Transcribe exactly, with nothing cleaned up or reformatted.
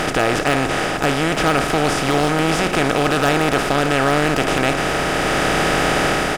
days, and are you trying to force your music, and or do they need to find their own to connect?